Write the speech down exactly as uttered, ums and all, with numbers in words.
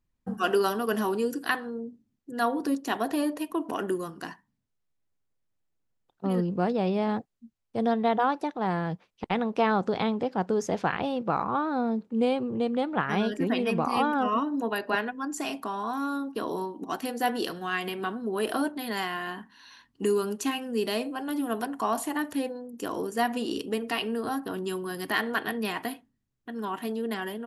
Bỏ đường đâu, còn hầu như thức ăn nấu tôi chả có thấy thấy có bỏ đường cả. Nên là Ừ, bởi vậy à, cho nên ra đó chắc là khả năng cao là tôi ăn chắc là tôi sẽ phải bỏ ờ, nêm nêm nếm ờ, lại thế kiểu phải như là nêm bỏ thêm, có một vài quán nó vẫn sẽ có kiểu bỏ thêm gia vị ở ngoài này, mắm muối ớt hay là đường chanh gì đấy, vẫn nói chung là vẫn có set up thêm kiểu gia vị bên cạnh nữa, kiểu nhiều người người ta ăn mặn ăn nhạt đấy, ăn ngọt hay như nào đấy.